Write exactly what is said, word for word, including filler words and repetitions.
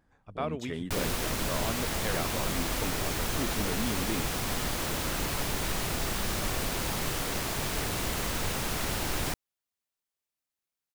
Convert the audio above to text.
About a week ago, on the Paragon, 父亲的命令。